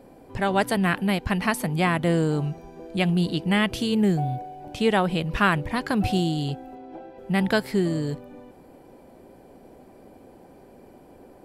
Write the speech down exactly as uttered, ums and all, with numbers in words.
พระวจนะในพันธสัญญาเดิมยังมีอีกหน้าที่หนึ่งที่เราเห็นผ่านพระคัมภีร์นั่นก็คือ